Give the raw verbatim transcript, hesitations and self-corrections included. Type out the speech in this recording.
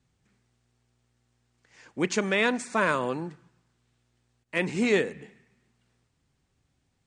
which a man found and hid.